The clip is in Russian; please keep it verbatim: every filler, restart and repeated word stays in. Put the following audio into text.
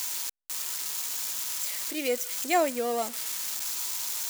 привет я йола